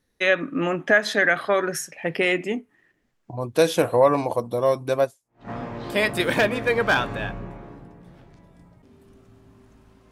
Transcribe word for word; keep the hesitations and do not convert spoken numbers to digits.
هي منتشرة خالص الحكاية دي. منتشر حوار المخدرات ده بس. Can't do anything about that.